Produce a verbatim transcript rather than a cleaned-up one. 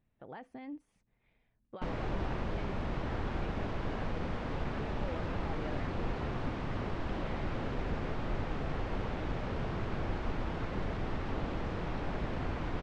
the lessons, blah, blah, blah.